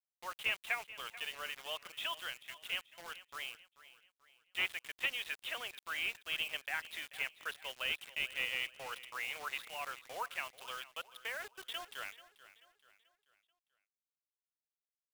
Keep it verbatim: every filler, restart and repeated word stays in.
Or camp counselors getting ready to welcome children to Camp Forest Green. Jason continues his killing spree, leading him back to Camp Crystal Lake, aka Forest Green, where he slaughters more counselors but spares the children.